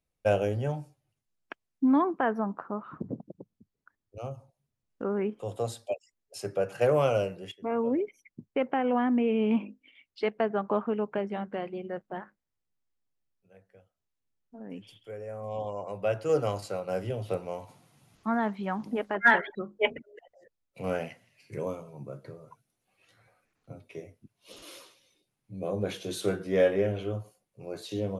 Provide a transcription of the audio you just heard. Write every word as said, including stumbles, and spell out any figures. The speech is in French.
La Réunion? Non, pas encore. Non? Oui. Pourtant, c'est pas, c'est pas très loin là, de chez Bah toi. oui, c'est pas loin, mais j'ai pas encore eu l'occasion d'aller là-bas. D'accord. Et tu Oui. peux aller en, en bateau? Non, c'est en avion seulement. En avion, il n'y a pas de bateau. Ouais, c'est loin en bateau. Ok. Bon, bah, je te souhaite d'y aller un jour. Moi aussi, j'aimerais.